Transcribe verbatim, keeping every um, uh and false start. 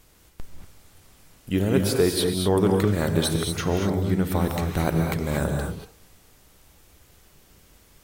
United States Northern Command is the controlling Unified Combatant Command.